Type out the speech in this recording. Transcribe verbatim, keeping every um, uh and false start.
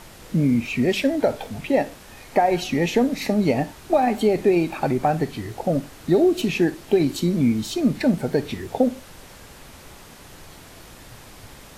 女学生的图片。该学生声言，外界对塔利班的指控，尤其是对其女性政策的指控，